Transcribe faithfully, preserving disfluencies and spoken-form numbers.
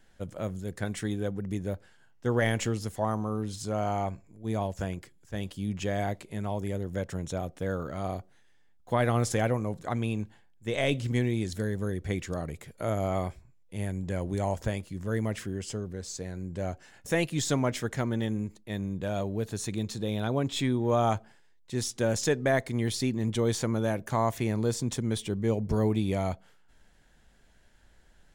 of, of the country. That would be the, the ranchers, the farmers. Uh, we all thank thank you, Jack, and all the other veterans out there. Uh, quite honestly, I don't know. I mean, the ag community is very, very patriotic. Uh, and uh, we all thank you very much for your service. And uh, thank you so much for coming in and uh, with us again today. And I want you uh, just uh, sit back in your seat and enjoy some of that coffee and listen to Mister Bill Brody. Uh,